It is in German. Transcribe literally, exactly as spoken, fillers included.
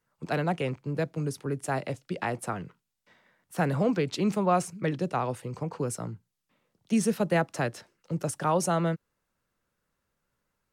und einen Agenten der Bundespolizei F B I zahlen. Seine Homepage Infowars meldete daraufhin Konkurs an. Diese Verderbtheit und das Grausame